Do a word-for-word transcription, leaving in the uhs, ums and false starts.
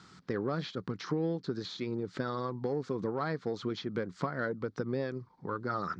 They rushed a patrol to the scene and found both of the rifles which had been fired, but the men were gone.